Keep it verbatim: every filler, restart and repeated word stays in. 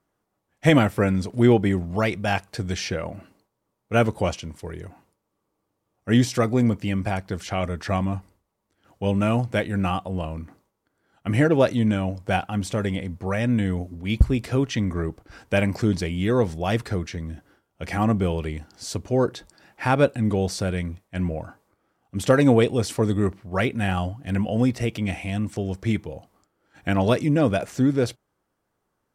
Hey, my friends, we will be right back to the show. But I have a question for you. Are you struggling with the impact of childhood trauma? Well, know that you're not alone. I'm here to let you know that I'm starting a brand new weekly coaching group that includes a year of live coaching, accountability, support, habit and goal setting, and more. I'm starting a waitlist for the group right now, and I'm only taking a handful of people. And I'll let you know that through this